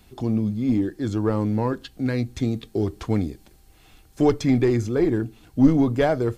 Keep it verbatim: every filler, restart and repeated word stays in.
New Year is around March nineteenth or twentieth. fourteen days later, we will gather